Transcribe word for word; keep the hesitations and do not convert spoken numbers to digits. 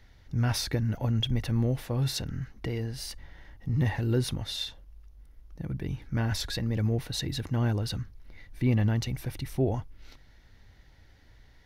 Masken und Metamorphosen des Nihilismus. That would be Masks and Metamorphoses of Nihilism, Vienna, nineteen fifty-four.